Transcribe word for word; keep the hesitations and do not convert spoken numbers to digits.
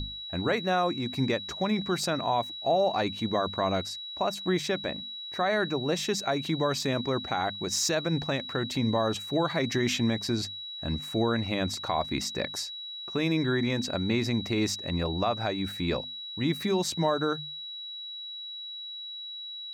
And right now, you can get twenty percent off all I Q Bar products, plus free shipping. Try our delicious I Q Bar sampler pack with seven plant protein bars, four hydration mixes, and four enhanced coffee sticks. Clean ingredients, amazing taste, and you'll love how you feel. Refuel smarter.